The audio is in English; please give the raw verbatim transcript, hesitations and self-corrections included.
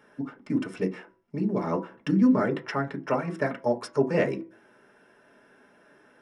Beautifully. Meanwhile, do you mind trying to drive that ox away?